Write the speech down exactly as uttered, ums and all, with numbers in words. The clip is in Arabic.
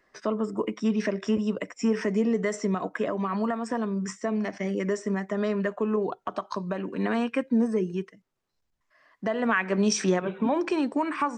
طالبة سجق كيري فالكيري يبقى كتير فدي اللي دسمة اوكي، او معمولة مثلا بالسمنة فهي دسمة تمام، ده كله اتقبله، انما هي كانت مزيتة. ده اللي ما عجبنيش فيها، بس ممكن يكون حظ.